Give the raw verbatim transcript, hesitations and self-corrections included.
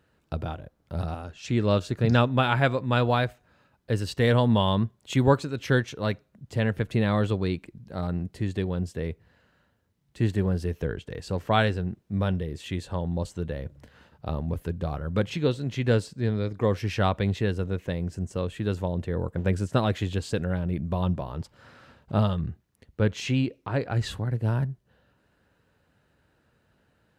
about it. Uh, she loves to clean. Now, my, I have my wife is a stay-at-home mom. She works at the church like ten or fifteen hours a week on Tuesday, Wednesday, Tuesday, Wednesday, Thursday. So Fridays and Mondays, she's home most of the day um, with the daughter. But she goes and she does you know the grocery shopping. She does other things, and so she does volunteer work and things. It's not like she's just sitting around eating bonbons. Um, but she, I, I swear to God,